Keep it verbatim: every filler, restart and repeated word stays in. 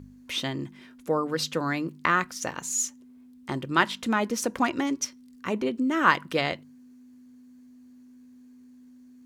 option for restoring access. And much to my disappointment, I did not get